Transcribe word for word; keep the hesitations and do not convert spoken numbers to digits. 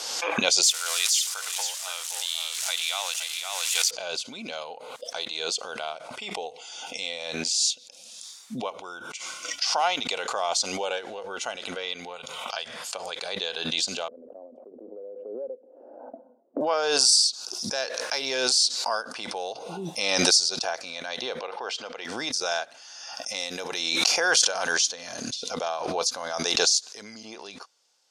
necessarily. It's critical of the ideology, because as we know, ideas are not people. And what we're trying to get across, and what I, what we're trying to convey, and what I felt like I did a decent job in the comments for the people that actually read it, was that ideas aren't people, and this is attacking an idea. But of course, nobody reads that, and nobody cares to understand about what's going on. They just immediately